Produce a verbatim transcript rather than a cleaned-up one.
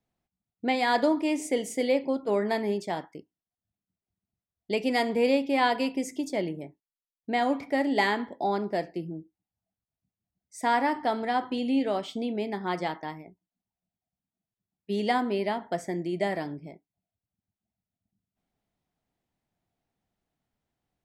मैं यादों के इस सिलसिले को तोड़ना नहीं चाहती, लेकिन अंधेरे के आगे किसकी चली है। मैं उठकर लैंप ऑन करती हूँ। सारा कमरा पीली रोशनी में नहा जाता है। पीला मेरा पसंदीदा रंग है।